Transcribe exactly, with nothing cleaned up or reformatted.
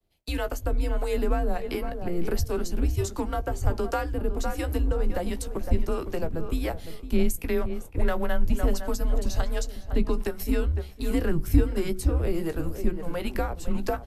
y una tasa también muy elevada en el resto de los servicios, con una tasa total de reposición del noventa y ocho por ciento de la plantilla, que es, creo, una buena noticia después de muchos años de contención y de reducción, de hecho, eh, de reducción numérica absoluta